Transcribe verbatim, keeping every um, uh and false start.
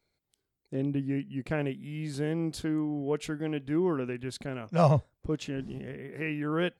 And do you, you kind of ease into what you're going to do, or do they just kind of no. put you, hey, you're it,